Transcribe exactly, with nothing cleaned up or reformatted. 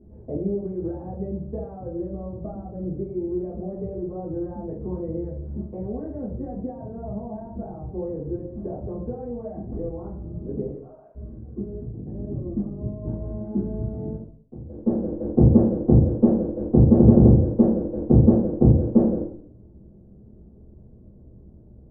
And you will be riding in style with them old Bob and G. We got more Daily Buzz around the corner here. And we're going to stretch out another whole half hour for you of good stuff. Don't go anywhere. You're watching the Daily Buzz.